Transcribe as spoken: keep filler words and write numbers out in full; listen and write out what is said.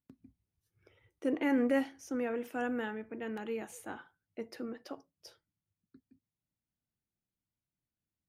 Den ende, som jag vill föra med mig på denna resa, är Tummetott.